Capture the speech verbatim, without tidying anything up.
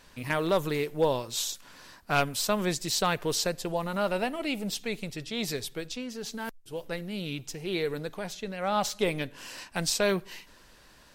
how lovely it was. Um, some of his disciples said to one another, they're not even speaking to Jesus, but Jesus knows what they need to hear and the question they're asking. And, and so